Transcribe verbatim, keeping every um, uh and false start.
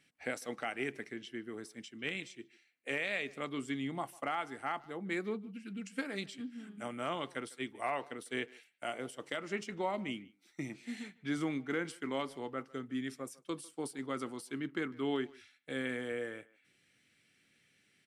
reação careta que a gente viveu recentemente, é, e traduzir em uma frase rápida, é o medo do, do, do diferente. Uhum. Não, não, eu quero ser igual, eu quero ser... Eu só quero gente igual a mim. Diz um grande filósofo, Roberto Gambini, fala, se todos fossem iguais a você, me perdoe. É...